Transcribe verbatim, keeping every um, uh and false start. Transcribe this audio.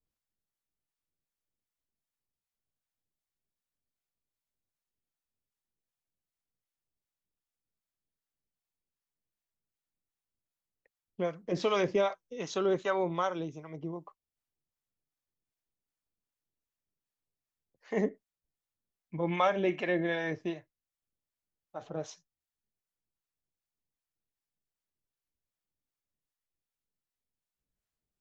Claro, eso lo decía, eso lo decía Bob Marley, si no me equivoco. Bob Marley creo que decía la frase.